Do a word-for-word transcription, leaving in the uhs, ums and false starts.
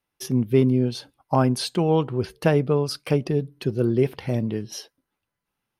in venues are installed with tables catered to the left-handers.